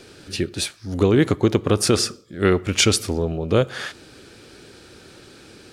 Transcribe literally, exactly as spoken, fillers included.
То есть в голове какой-то процесс предшествовал ему, да.